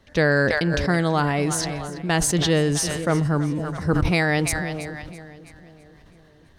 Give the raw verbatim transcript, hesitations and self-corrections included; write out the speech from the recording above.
internalized messages from her her parents